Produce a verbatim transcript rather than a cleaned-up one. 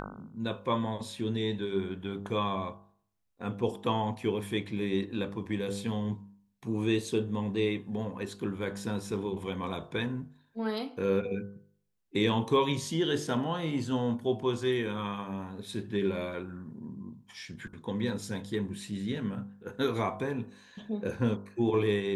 n'a pas mentionné de, de cas importants qui auraient fait que les- la population pouvait se demander, bon, est-ce que le vaccin, ça vaut vraiment la peine? Ouais. Euh, et encore ici, récemment, ils ont proposé, un- c'était la, je sais plus combien, cinquième ou sixième hein, rappel euh, pour les